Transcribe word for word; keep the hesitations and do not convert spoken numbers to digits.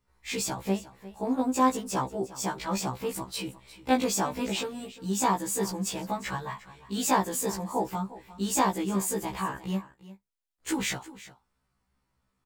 是小飞。红龙加紧脚步想朝小飞走去，但这小飞的声音一下子似从前方传来，一下子似从后方，一下子又似在他耳边。住手！